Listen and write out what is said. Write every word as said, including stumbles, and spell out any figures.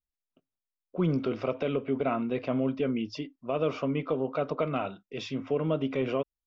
Quinto, il fratello più grande, che ha molti amici, va dal suo amico avvocato Canal e si informa di Caisotto